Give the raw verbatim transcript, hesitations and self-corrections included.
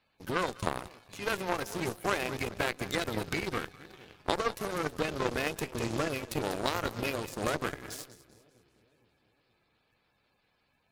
Girl talk. She doesn't want to see her friend get back together with Bieber. Although Taylor has been romantically linked to a lot of male celebrities.